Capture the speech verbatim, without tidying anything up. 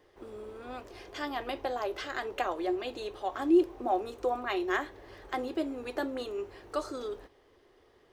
อืมถ้างั้นไม่เป็นไรถ้าอันเก่ายังไม่ดีพออันนี้หมอมีตัวใหม่นะอันนี้เป็นวิตามินก็คือ